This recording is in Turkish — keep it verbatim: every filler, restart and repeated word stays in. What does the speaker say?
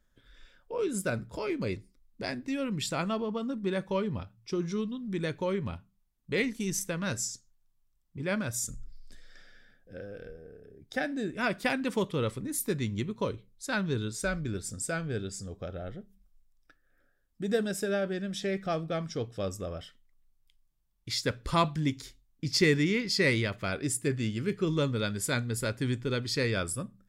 O yüzden koymayın. Ben diyorum işte ana babanı bile koyma. Çocuğunun bile koyma. Belki istemez. Bilemezsin. Ee, kendi ha kendi fotoğrafını istediğin gibi koy. Sen verir, sen bilirsin. Sen verirsin o kararı. Bir de mesela benim şey kavgam çok fazla var. İşte public içeriği şey yapar. İstediği gibi kullanır. Hani sen mesela Twitter'a bir şey yazdın.